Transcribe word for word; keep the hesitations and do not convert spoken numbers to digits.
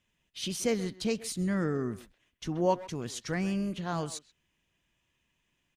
She says it takes nerve to walk to a strange house